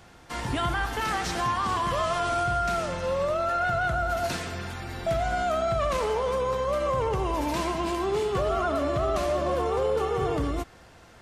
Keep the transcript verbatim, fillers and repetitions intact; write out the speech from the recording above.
You're my flashlight.